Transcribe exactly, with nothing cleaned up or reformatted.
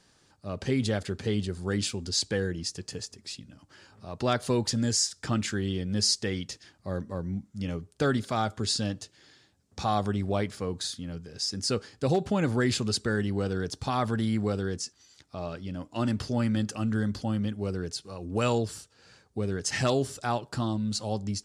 uh, page after page of racial disparity statistics. You know, uh, black folks in this country, in this state, are, are you know, thirty-five percent poverty, white folks, you know, this. And so the whole point of racial disparity, whether it's poverty, whether it's, uh, you know, unemployment, underemployment, whether it's uh, wealth, whether it's health outcomes, all these